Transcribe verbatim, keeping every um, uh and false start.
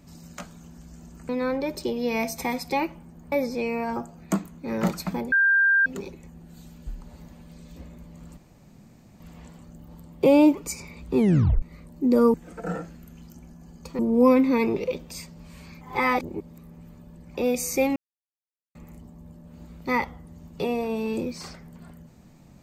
And on the T D S tester, a zero. Now let's put it in. It's in the one hundred. That is sim. That is